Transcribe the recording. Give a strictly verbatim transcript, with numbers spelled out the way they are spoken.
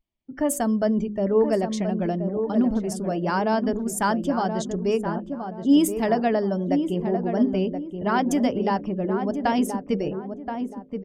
ಮುಖ ಸಂಬಂಧಿತ ರೋಗ ಲಕ್ಷಣಗಳನ್ನು ಅನುಭವಿಸುವ ಯಾರಾದರೂ ಸಾಧ್ಯವಾದಷ್ಟು ಬೇಗ ಈ ಸ್ಥಳಗಳಲ್ಲೊಂದಕ್ಕೆ ಹೋಗುವಂತೆ ರಾಜ್ಯದ ಇಲಾಖೆಗಳು ಒತ್ತಾಯಿಸುತ್ತಿವೆ.